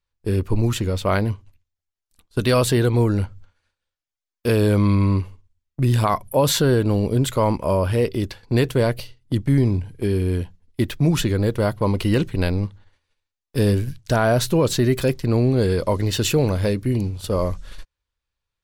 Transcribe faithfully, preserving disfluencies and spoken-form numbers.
øh, på musikers vegne. Så det er også et af målene. Øhm, vi har også nogle ønsker om at have et netværk i byen, øh, et musikernetværk, hvor man kan hjælpe hinanden. Øh, der er stort set ikke rigtig nogen øh, organisationer her i byen, så